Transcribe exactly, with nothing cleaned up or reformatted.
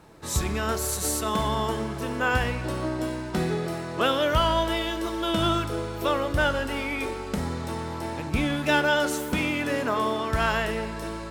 Sing us a song tonight. Well, we're all in the mood for a melody, and you got us feeling alright.